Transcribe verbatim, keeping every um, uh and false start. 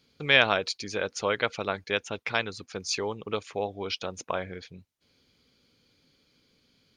Die Mehrheit dieser Erzeuger verlangt derzeit keine Subventionen oder Vorruhestandsbeihilfen.